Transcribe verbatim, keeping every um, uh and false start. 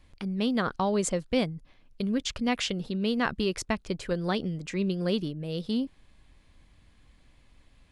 and may not always have been, in which connection he may not be expected to enlighten the dreaming lady, may he?